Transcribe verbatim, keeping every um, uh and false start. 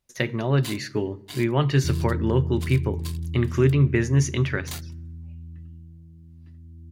Technology School, we want to support local people, including business interests.